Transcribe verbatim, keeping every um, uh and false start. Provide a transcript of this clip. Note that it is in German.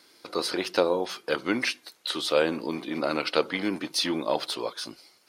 Das Recht darauf, erwünscht zu sein und in einer stabilen Beziehung aufzuwachsen.